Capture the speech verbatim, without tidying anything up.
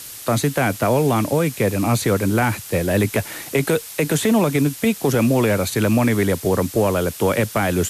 sitä, että ollaan oikeiden asioiden lähteellä. Eli eikö, eikö sinullakin nyt pikkusen muljera sille moniviljapuuron puolelle tuo epäilys,